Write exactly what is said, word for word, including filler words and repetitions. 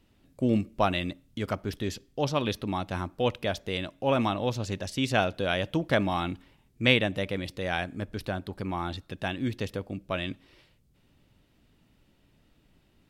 kumppanin, joka pystyisi osallistumaan tähän podcastiin, olemaan osa sitä sisältöä ja tukemaan meidän tekemistä, ja me pystytään tukemaan sitten tämän yhteistyökumppanin